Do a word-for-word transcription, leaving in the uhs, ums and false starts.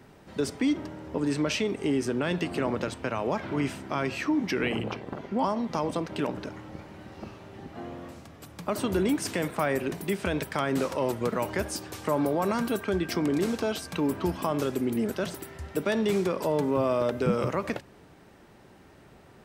The speed of this machine is ninety kilometers per hour with a huge range, one thousand kilometers. Also, the Lynx can fire different kinds of rockets from one hundred twenty-two millimeters to two hundred millimeters, depending on uh, the rocket